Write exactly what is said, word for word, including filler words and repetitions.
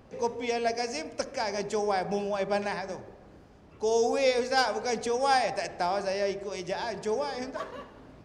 Kopi ala Kazim tekak kan cowai bumuai panah tu. Kowe ustaz bukan cowai, tak tahu saya ikut ejaan cowai entah.